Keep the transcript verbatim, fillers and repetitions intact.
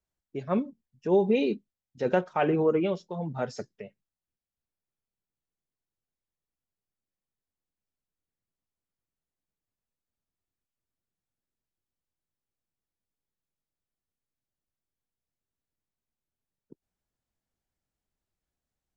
कि हम जो भी जगह खाली हो रही है उसको हम भर सकते हैं।